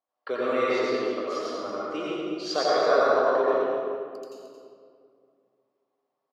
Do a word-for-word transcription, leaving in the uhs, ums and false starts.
que no és aquí per Sant Martí, s'ha casat al camí.